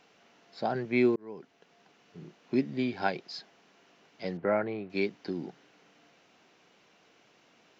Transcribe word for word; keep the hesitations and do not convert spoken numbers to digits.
Sunview Road Whitley Heights and Brani Gate two